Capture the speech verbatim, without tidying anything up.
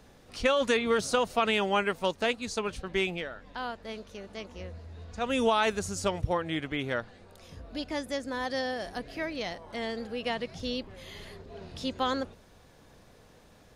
Killed it. You were so funny and wonderful. Thank you so much for being here. Oh, thank you. Thank you. Tell me why this is so important to you to be here. Because there's not a, a cure yet, and we got to keep keep on the